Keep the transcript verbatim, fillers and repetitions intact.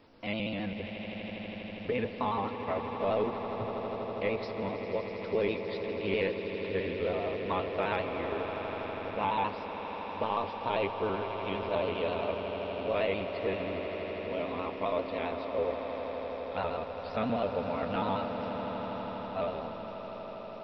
and been a font for both. Excellent what tweaks to get to uh, modify your boss, boss paper is a uh, way to, well, I apologize for, uh, some of them are not uh,